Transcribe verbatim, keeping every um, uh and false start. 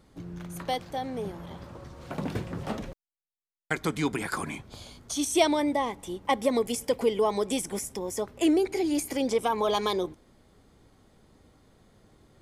Spetta a me ora. Certo di ubriaconi. Ci siamo andati. Abbiamo visto quell'uomo disgustoso e mentre gli stringevamo la mano